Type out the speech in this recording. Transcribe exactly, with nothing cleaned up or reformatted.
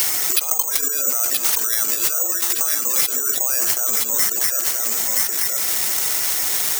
talk quite a bit about Instagram. Is that where you find most of your clients have the most success? Have the most success?